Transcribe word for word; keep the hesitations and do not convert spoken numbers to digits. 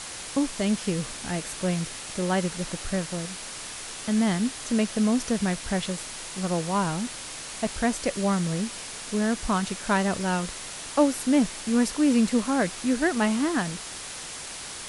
"Oh, thank you," I exclaimed, delighted with the privilege. And then, to make the most of my precious little while, I pressed it warmly, whereupon she cried out loud, "Oh, Smith, you are squeezing too hard. You hurt my hand."